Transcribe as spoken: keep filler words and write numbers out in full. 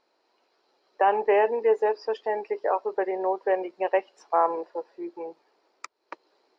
Dann werden wir selbstverständlich auch über den notwendigen Rechtsrahmen verfügen.